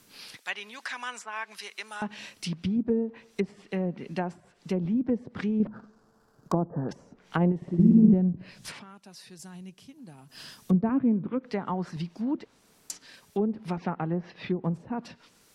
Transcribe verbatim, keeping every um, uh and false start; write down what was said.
Bei den Newcomern sagen wir immer, die Bibel ist äh, das, der Liebesbrief Gottes, eines liebenden Vaters für seine Kinder. Und darin drückt er aus, wie gut er ist und was er alles für uns hat.